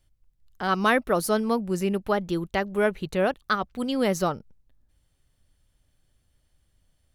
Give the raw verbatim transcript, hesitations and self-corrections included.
আমাৰ প্ৰজন্মক বুজি নোপোৱা দেউতাকবোৰৰ ভিতৰত আপুনিও এজন।